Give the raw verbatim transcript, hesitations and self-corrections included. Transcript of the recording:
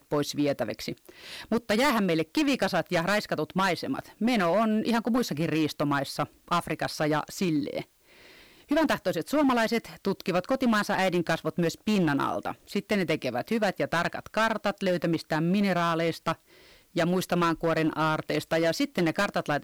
pois vietäväksi. Mutta jäähän meille kivikasat ja raiskatut maisemat. Meno on ihan kuin muissakin riistomaissa, Afrikassa ja silleen. Hyvän tahtoiset suomalaiset tutkivat kotimaansa äidin kasvot myös pinnan alta. Sitten ne tekevät hyvät ja tarkat kartat löytämistään mineraaleista ja muista maankuoren aarteista. Ja sitten ne kartat laitetaan